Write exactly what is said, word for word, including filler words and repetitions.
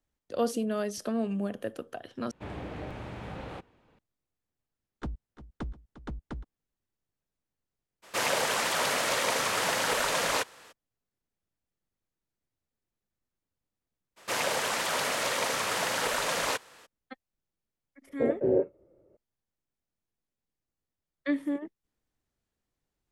O si no, es como muerte total, ¿no? Ujú, ujú.